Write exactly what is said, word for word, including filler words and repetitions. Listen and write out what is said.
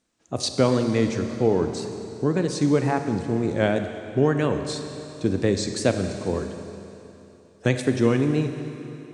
of spelling major chords. We're going to see what happens when we add more notes to the basic seventh chord. Thanks for joining me.